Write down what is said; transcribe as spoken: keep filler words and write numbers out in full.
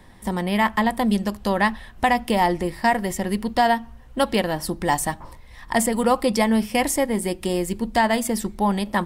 De esta manera a la también doctora para que al dejar de ser diputada no pierda su plaza. Aseguró que ya no ejerce desde que es diputada y se supone tampoco